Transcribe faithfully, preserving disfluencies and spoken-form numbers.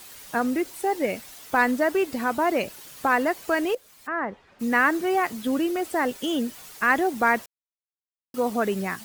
अमृतसर रे पंजाबी ढाबा रे पालक पनीर और नान रेया जुड़ी मेसाल इन आरो बाड़ गोहड़िया।